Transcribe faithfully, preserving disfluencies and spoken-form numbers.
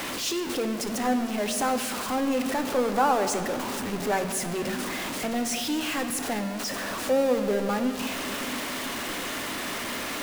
"She came to tell me herself only a couple of hours ago," replied Subira, and as he had spent all their money,